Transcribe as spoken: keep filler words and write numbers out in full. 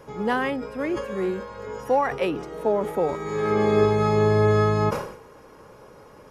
nine three three, four eight four four.